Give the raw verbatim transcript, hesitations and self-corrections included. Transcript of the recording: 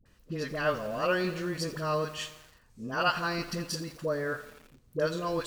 He's a guy with a lot of injuries in college, not a high-intensity player, doesn't always